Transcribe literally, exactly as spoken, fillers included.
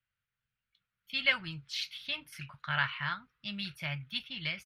tilawin ttcetkint seg uqraḥ-a imi yettɛeddi tilas